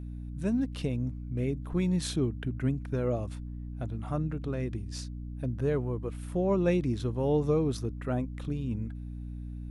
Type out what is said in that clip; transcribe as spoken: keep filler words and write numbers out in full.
Then the king made Queen Isoud to drink thereof, and an hundred ladies, and there were but four ladies of all those that drank clean.